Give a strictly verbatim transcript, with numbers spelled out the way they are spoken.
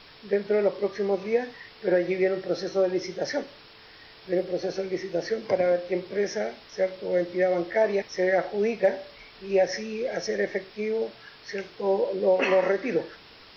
dentro de los próximos días, pero allí viene un proceso de licitación. Viene un proceso de licitación para ver qué empresa, ¿cierto?, o entidad bancaria se adjudica y así hacer efectivo, ¿cierto?, los, los retiros.